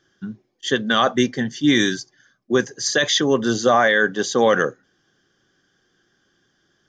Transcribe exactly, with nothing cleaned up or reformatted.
should not be confused with sexual desire disorder.